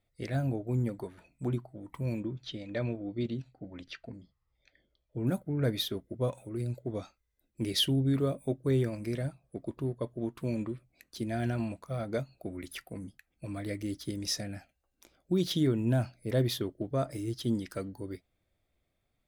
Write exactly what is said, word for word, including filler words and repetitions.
era ng'obunnyogovu buli ku butundu kyenda mu bubiri ku buli kikumi. Olunaku lulabise okuba olw'enkuba ng'esuubirwa okweyongera okutuuka ku butundu kinaana mu mukaaga ku buli kikumi mu malya g'ekyemisana. Wiiki yonna erabise okuba ey'ekinnyikaggobe.